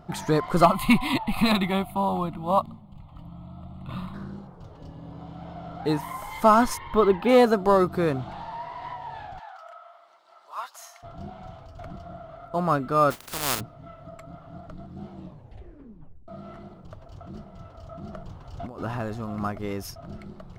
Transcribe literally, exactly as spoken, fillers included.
strip because I it can only go forward. What? It's fast, but the gears are broken. What? Oh my god! Come on. What the hell is wrong with my gears?